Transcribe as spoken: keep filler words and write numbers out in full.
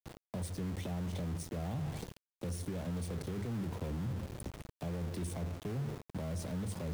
Auf dem Plan stand zwar, dass wir eine Vertretung bekommen, aber de facto war es eine Freisprechung.